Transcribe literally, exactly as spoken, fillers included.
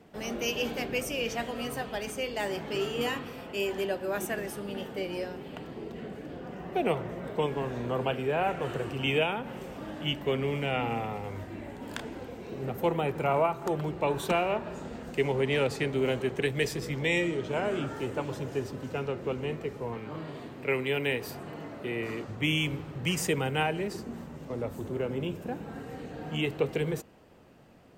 Esta especie que ya comienza, parece la despedida eh, de lo que va a ser de su ministerio. Bueno, con, con normalidad, con tranquilidad y con una, una forma de trabajo muy pausada que hemos venido haciendo durante tres meses y medio ya y que estamos intensificando actualmente con reuniones eh, bi, bisemanales con la futura ministra. Y estos tres meses